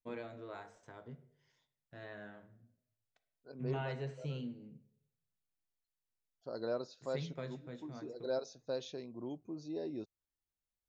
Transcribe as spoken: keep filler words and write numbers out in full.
morando lá, sabe? É, É meio mas bacana. assim, A galera se fecha sim, em pode, pode grupos, falar, e a galera desculpa. se fecha em grupos e é isso.